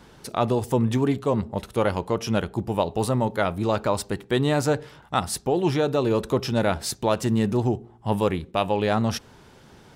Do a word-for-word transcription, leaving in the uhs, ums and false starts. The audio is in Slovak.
S Adolfom Ďuríkom, od ktorého Kočner kupoval pozemok a vylákal späť peniaze a spolu žiadali od Kočnera splatenie dlhu, hovorí Pavol Jánoš.